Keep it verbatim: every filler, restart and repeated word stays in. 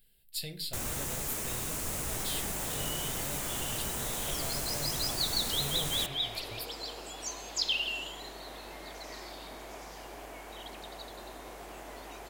tænke sig allerede for det, og være sygt bedre med det, og bare gøre det endnu udviklingskraft.